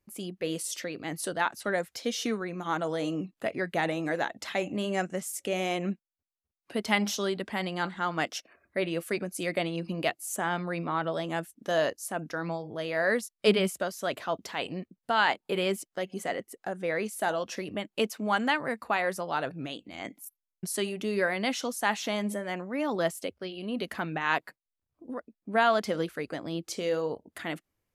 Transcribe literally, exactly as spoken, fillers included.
based treatment. So that sort of tissue remodeling that you're getting, or that tightening of the skin, potentially depending on how much radio frequency you're getting, you can get some remodeling of the subdermal layers. It is supposed to like help tighten, but it is, like you said, it's a very subtle treatment. It's one that requires a lot of maintenance. So you do your initial sessions, and then realistically, you need to come back r- relatively frequently to kind of